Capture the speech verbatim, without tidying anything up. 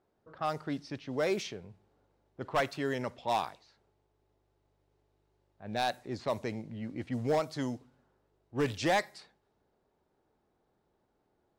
concrete situation, the criterion applies. And that is something you, if you want to reject